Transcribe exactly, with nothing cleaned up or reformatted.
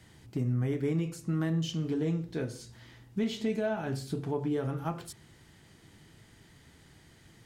Den wenigsten Menschen gelingt es. Wichtiger als zu probieren abzunehmen,